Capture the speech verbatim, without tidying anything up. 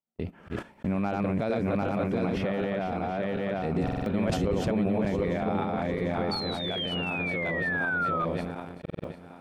in un altro caso non hanno una scelta di un metodo comune che ha scatenato